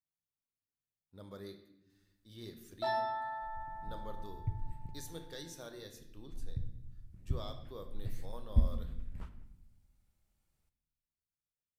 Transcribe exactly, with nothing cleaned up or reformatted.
number ایک یہ free ہے، نمبر دو اس میں کئی سارے ایسے ٹولز ہیں جو آپ کو اپنے فون اور